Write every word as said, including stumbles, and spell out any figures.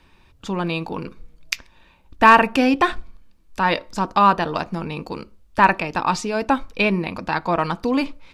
sulla niin kuin tärkeitä, tai sä oot ajatellut, että ne on niin kuin tärkeitä asioita ennen kuin tämä korona tuli,